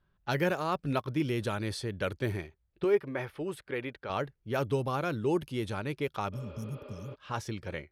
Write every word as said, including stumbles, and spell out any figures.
اگر آپ نقدی لے جانے سے ڈرتے ہیں تو ایک محفوظ کریڈٹ کارڈ یا دوبارہ لوڈ کیے جانے کے قابل ڈیبٹ کارڈ حاصل کریں۔